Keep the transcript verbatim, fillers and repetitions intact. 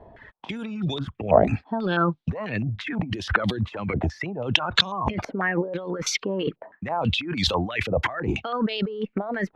Judy was born. Hello. Then Judy discovered Chumba Casino dot com. It's my little escape. Now Judy's the life of the party. Oh, baby, Mama's